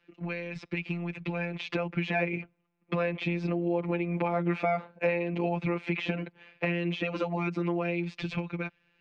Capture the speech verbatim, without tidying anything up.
We're speaking with Blanche Delpuget. Blanche is an award-winning biographer and author of fiction, and she was at Words on the Waves to talk about